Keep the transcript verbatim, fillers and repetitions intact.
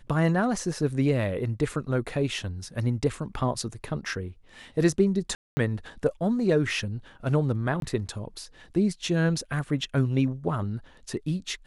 By analysis of the air in different locations and in different parts of the country, it has been determined that on the ocean and on the mountain tops, these germs average only one to each